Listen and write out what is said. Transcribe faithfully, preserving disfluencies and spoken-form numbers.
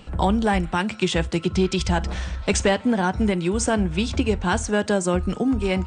Online-Bankgeschäfte getätigt hat. Experten raten den Usern, wichtige Passwörter sollten umgehend